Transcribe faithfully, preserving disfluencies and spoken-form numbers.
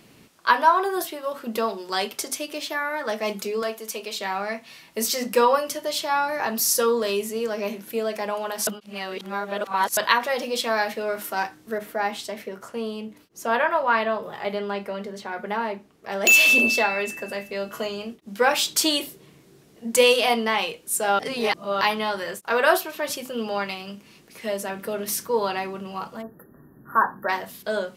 I'm not one of those people who don't like to take a shower. Like, I do like to take a shower. It's just going to the shower, I'm so lazy. Like, I feel like I don't want to... But after I take a shower, I feel refre refreshed, I feel clean. So I don't know why I don't. I didn't like going to the shower, but now I, I like taking showers because I feel clean. Brush teeth day and night. So, yeah, well, I know this. I would always brush my teeth in the morning because I would go to school and I wouldn't want, like, hot breath. Ugh.